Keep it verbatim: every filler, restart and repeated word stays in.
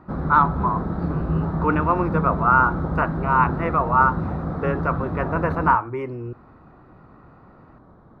อ้าวเหรออืมกูนึกว่ามึงจะแบบว่าจัดงานให้แบบว่าเดินจับมือกันตั้งแต่สนามบิน